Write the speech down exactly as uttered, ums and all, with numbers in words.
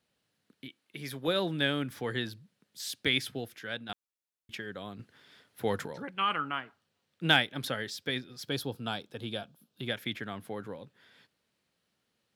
he's well known for his Space Wolf Dreadnought featured on Forge World. Dreadnought or Knight? Knight. I'm sorry, Space Space Wolf Knight that he got he got featured on Forge World.